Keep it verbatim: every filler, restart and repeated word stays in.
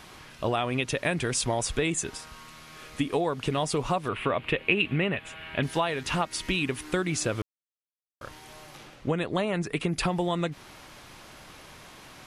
allowing it to enter small spaces. The orb can also hover for up to eight minutes and fly at a top speed of thirty-seven miles per hour. When it lands, it can tumble on the